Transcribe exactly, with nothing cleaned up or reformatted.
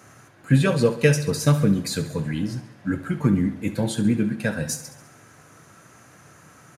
Plusieurs orchestres symphoniques se produisent, le plus connu étant celui de Bucarest.